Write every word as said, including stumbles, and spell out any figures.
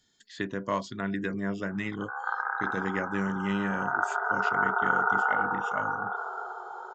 ce qui s'était passé dans les dernières années, là, que tu avais gardé un lien euh, aussi proche avec euh, tes frères et tes sœurs.